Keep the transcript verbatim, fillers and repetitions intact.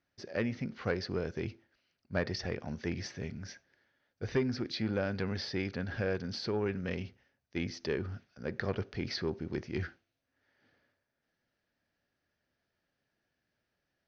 anything praiseworthy, meditate on these things. The things which you learned and received and heard and saw in me, these do, and the God of peace will be with you.